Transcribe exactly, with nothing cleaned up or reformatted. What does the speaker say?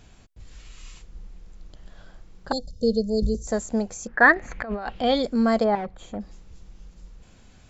как переводится с мексиканского эль мариачи